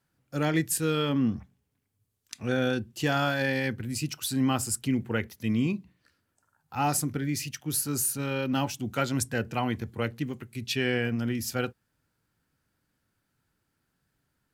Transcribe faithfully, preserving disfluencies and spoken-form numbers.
Ралица, тя е преди всичко се занимава с кинопроектите ни. Аз съм преди всичко с, наобщо да кажем, с театралните проекти, въпреки че, нали, сферата